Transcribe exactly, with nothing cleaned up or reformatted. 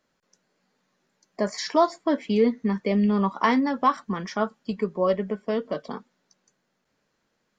Das Schloss verfiel, nachdem nur noch eine Wachmannschaft die Gebäude bevölkerte.